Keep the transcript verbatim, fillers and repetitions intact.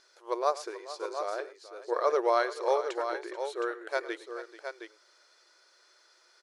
Velocity, says I, or otherwise alternatives are impending.